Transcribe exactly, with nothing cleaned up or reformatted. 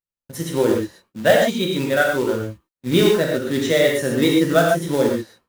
двадцать вольт. Датчики температуры. Вилка подключается двести двадцать вольт.